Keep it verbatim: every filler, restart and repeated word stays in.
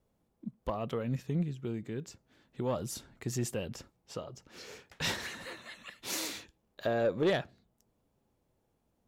bad or anything. He's really good. He was, because he's dead. Sad. uh, but yeah.